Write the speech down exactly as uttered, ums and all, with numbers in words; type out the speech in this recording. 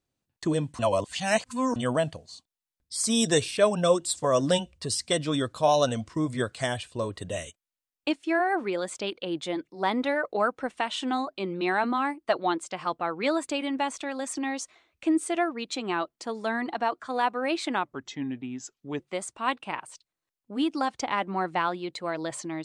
to improve your rentals. See the show notes for a link to schedule your call and improve your cash flow today. If you're a real estate agent, lender, or professional in Miramar that wants to help our real estate investor listeners, consider reaching out to learn about collaboration opportunities with this podcast. We'd love to add more value to our listeners